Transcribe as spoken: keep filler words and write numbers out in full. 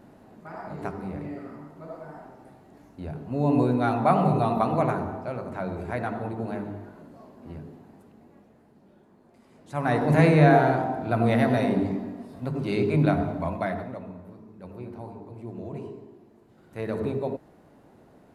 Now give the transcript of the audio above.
Thật như vậy. Dạ. Mua mười ngàn bán mười ngàn vẫn có làm. Đó là thời hai năm con đi buôn heo. Dạ. Sau này con thấy uh, làm nghề heo này nó cũng dễ kiếm lời, bạn bè cũng đồng, đồng viên thôi, con vô mổ đi. Thì đầu tiên con